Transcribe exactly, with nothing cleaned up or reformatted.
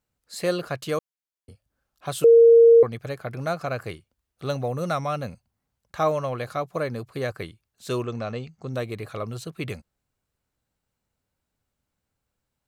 Cell खाथियाव हासु निफ्राय खारदोंना खाराखै, लोंबावनो नामा नों, टाउनाव लेखा फरायनो फैयाखै जौ लोंनानै गुन्दागिरि खालामनोसो फैदों।